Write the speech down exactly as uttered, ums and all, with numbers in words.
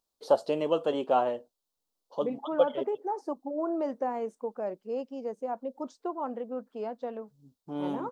Sustainable तरीका है। बिल्कुल, और पता है इतना सुकून मिलता है इसको करके कि जैसे आपने कुछ तो कंट्रीब्यूट किया, चलो है ना।